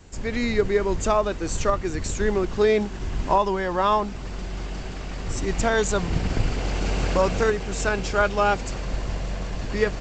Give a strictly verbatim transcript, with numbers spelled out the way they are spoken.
This video you'll be able to tell that this truck is extremely clean all the way around. See, tires have about thirty percent tread left. B F